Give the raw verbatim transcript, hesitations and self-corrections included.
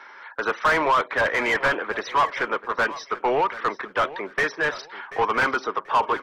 As a framework, uh, in the event of a disruption that prevents the board from conducting business or the members of the public